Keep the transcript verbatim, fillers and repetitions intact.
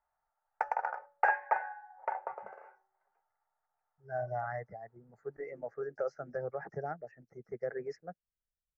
لا لا، عادي عادي. المفروض المفروض انت اصلا ده تروح تلعب عشان ت- تجري جسمك.